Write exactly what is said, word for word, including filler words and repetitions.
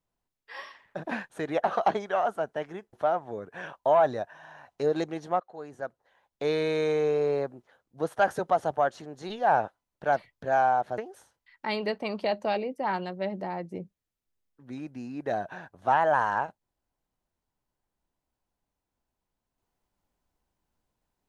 Seria ai, nossa, até grito, por favor. Olha, eu lembrei de uma coisa. Eh, você tá com seu passaporte em dia pra, pra fazer isso? Ainda tenho que atualizar, na verdade. Menina, vai lá,